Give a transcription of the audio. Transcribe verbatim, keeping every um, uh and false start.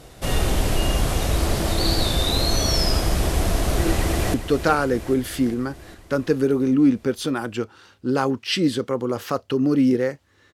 Il totale quel film, tant'è vero che lui il personaggio l'ha ucciso, proprio l'ha fatto morire